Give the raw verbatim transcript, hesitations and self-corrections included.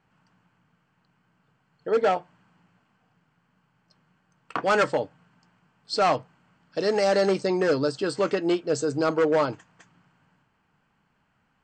Here we go. Wonderful. So, I didn't add anything new. Let's just look at neatness as number one.